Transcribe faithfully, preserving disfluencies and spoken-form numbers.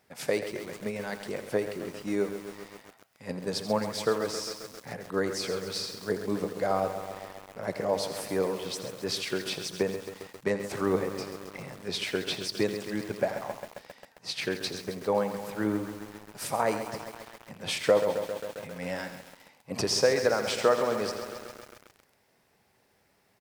fake it with me, and I can't fake it with you. And this morning service, I had a great service, a great move of God. But I could also feel just that this church has been been through it, and this church has been through the battle. This church has been going through the fight and the struggle. Amen. And to say that I'm struggling is